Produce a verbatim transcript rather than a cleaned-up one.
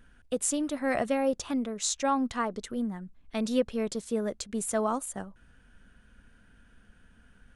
It seemed to her a very tender, strong tie between them, and he appeared to feel it to be so also.